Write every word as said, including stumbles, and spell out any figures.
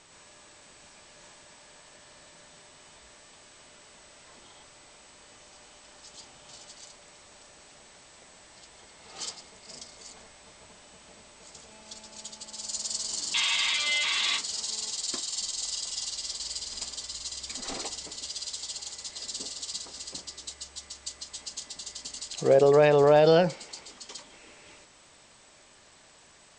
Rattle, rattle, rattle.